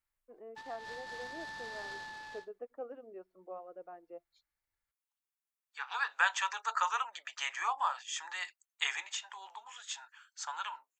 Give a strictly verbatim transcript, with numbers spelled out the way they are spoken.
Eee, kendine güveniyorsun yani. Çadırda kalırım diyorsun bu havada bence. Ya evet, ben çadırda kalırım gibi geliyor ama şimdi evin içinde olduğumuz için sanırım